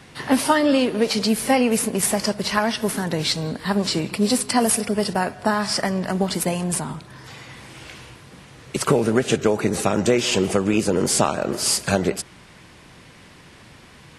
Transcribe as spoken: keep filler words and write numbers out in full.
And finally, Richard, you fairly recently set up a charitable foundation, haven't you? Can you just tell us a little bit about that and, and what its aims are? It's called the Richard Dawkins Foundation for Reason and Science, and it's